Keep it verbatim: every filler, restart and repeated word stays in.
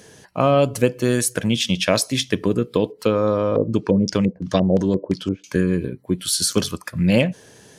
а двете странични части ще бъдат от а, допълнителните два модула, които, ще, които се свързват към нея.